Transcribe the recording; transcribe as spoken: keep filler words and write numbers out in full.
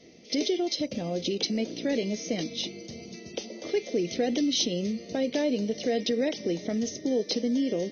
Digital technology to make threading a cinch. Quickly thread the machine by guiding the thread directly from the spool to the needle